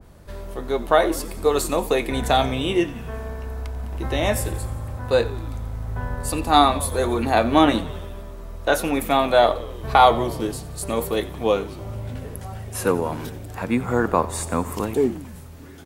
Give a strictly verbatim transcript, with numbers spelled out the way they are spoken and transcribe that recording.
For a good price, you could go to Snowflake anytime you need it, get the answers. But sometimes they wouldn't have money. That's when we found out how ruthless Snowflake was. So, um, have you heard about Snowflake?